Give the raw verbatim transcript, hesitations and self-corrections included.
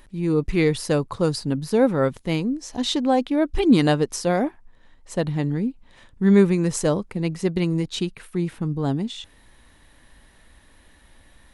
"You appear so close an observer of things, I should like your opinion of it, sir," said Henry, removing the silk and exhibiting the cheek free from blemish.